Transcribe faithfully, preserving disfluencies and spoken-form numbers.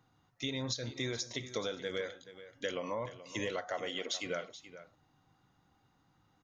Tiene un sentido estricto del deber, del honor y de la caballerosidad.